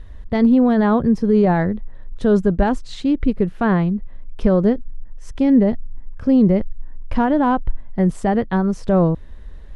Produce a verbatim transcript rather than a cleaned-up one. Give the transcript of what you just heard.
Then he went out into the yard, chose the best sheep he could find, killed it, skinned it, cleaned it, cut it up, and set it on the stove.